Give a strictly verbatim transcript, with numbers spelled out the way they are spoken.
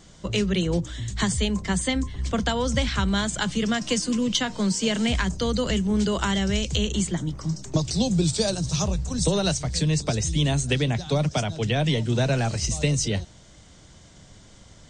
hebreo. Hassem Qasem, portavoz de Hamas, afirma que su lucha concierne a todo el mundo árabe e islámico. Todas las facciones palestinas deben actuar para apoyar y ayudar a la resistencia.